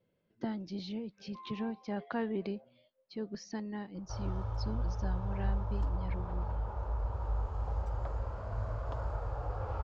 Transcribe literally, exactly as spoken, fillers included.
yatangije icyiciro cya kabiri cyo gusana inzibutso za Murambi Nyarubuye